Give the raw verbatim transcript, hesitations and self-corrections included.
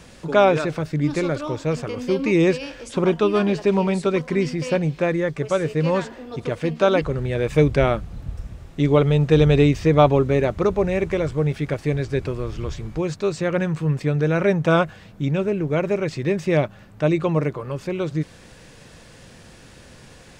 Cada vez se faciliten las cosas a los ceutíes, sobre todo en este momento de crisis sanitaria que padecemos y que afecta a la economía de Ceuta. Igualmente, el Emereize va a volver a proponer que las bonificaciones de todos los impuestos se hagan en función de la renta y no del lugar de residencia, tal y como reconocen los